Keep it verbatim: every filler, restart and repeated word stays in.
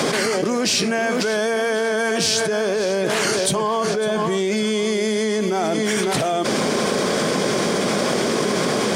روش نوشته تا ببینن